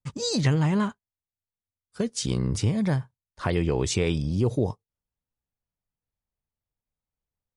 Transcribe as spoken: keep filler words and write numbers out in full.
艺人来了。可紧接着他又有些疑惑。